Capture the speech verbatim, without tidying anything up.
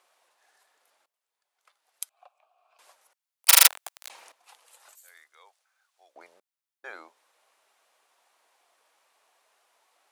There you go. What we do